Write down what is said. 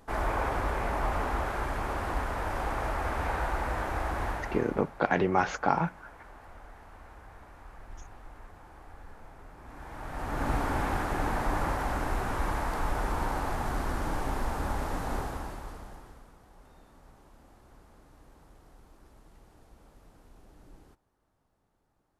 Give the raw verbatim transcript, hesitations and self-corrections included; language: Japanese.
けど、どっかありますか？